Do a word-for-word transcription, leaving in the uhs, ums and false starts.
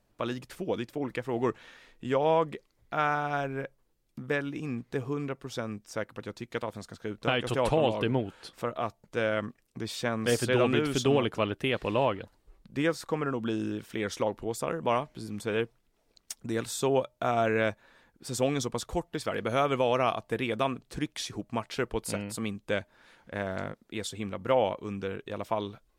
League två, det är två olika frågor. Jag är väl inte hundra procent säker på att jag tycker att Allsvenskan ska utökas. Nej, totalt emot. För att eh, det känns... Det är för dåligt, för dålig kvalitet på lagen. Dels kommer det nog bli fler slagpåsar bara, precis som du säger. Dels så är säsongen så pass kort i Sverige, behöver vara att det redan trycks ihop matcher på ett sätt mm. som inte eh, är så himla bra under i alla fall